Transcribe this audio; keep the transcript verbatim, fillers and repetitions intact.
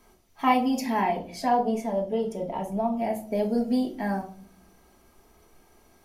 High High shall be celebrated as long as there will be a